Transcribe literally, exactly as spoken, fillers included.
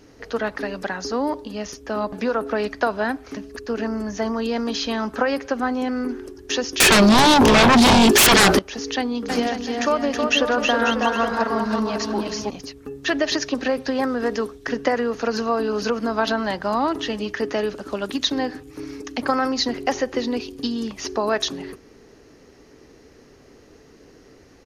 Architektura krajobrazu. Jest to biuro projektowe, w którym zajmujemy się projektowaniem przestrzeni dla ludzi i przyrody. Przestrzeni, gdzie człowiek i przyroda mogą harmonijnie współistnieć. Przede wszystkim projektujemy według kryteriów rozwoju zrównoważonego, czyli kryteriów ekologicznych, ekonomicznych, estetycznych i społecznych.